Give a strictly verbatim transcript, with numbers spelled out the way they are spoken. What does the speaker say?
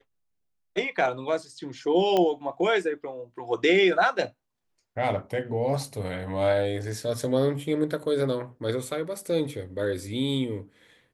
aí, cara? Não gosta de assistir um show, alguma coisa, ir pra um, pra um rodeio, nada? Cara, até gosto, né? Mas esse final de semana não tinha muita coisa, não. Mas eu saio bastante, ó. Barzinho.